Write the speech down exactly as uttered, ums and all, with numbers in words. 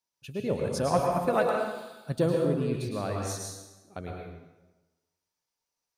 watch a video on it. So I, I feel like I don't really utilize, I mean,